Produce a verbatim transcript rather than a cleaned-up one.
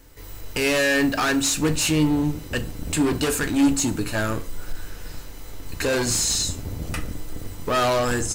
and I'm switching a, to a different YouTube account because, well, it's